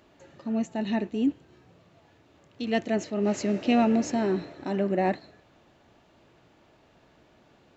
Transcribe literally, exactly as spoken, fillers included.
cómo está el jardín y la transformación que vamos a, a lograr.